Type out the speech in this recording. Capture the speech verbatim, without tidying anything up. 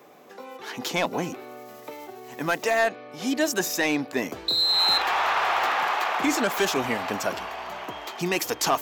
I can't wait. And my dad, he does the same thing. He's an official here in Kentucky. He makes the tough